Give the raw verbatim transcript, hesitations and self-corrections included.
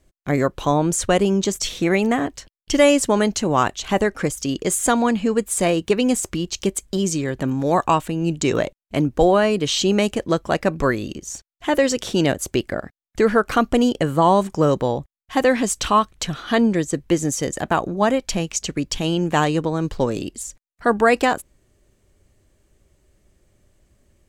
Are your palms sweating just hearing that? Today's Woman to Watch, Heather Christie, is someone who would say giving a speech gets easier the more often you do it, and boy, does she make it look like a breeze. Heather's a keynote speaker. Through her company, Evolve Global, Heather has talked to hundreds of businesses about what it takes to retain valuable employees. Her breakout